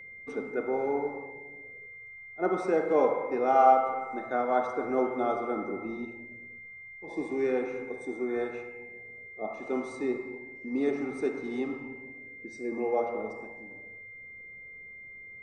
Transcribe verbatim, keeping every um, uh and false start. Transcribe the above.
před tebou, anebo se jako Pilát necháváš strhnout názorem druhých, posuzuješ, odsuzuješ a přitom si myješ ruce tím, že se vymlouváš na ostatní.